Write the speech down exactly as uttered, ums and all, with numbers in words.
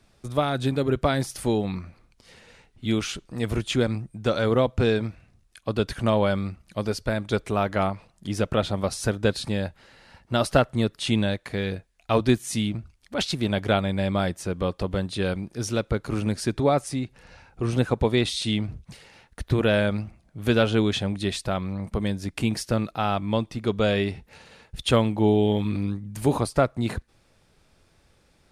Dwa, dzień dobry Państwu. Już wróciłem do Europy, odetchnąłem, odespałem jetlaga i zapraszam Was serdecznie na ostatni odcinek audycji, właściwie nagranej na Jamajce, bo to będzie zlepek różnych sytuacji, różnych opowieści, które wydarzyły się gdzieś tam pomiędzy Kingston a Montego Bay w ciągu dwóch ostatnich